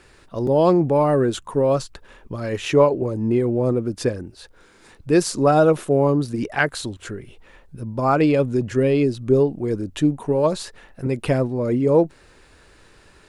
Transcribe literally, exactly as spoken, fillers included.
A long bar is crossed by a short one near one of its ends. This latter forms the axle tree. The body of the dray is built where the two cross and the cattle are yoked.